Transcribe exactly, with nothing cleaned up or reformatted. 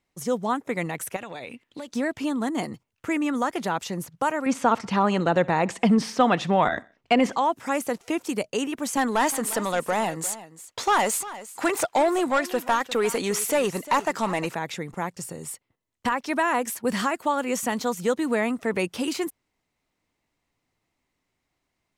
you'll want for your next getaway, like European linen, premium luggage options, buttery soft Italian leather bags, and so much more. And is all priced at fifty to eighty percent less than similar brands. Plus, Quince only works with factories that use safe and ethical manufacturing practices. Pack your bags with high-quality essentials you'll be wearing for vacations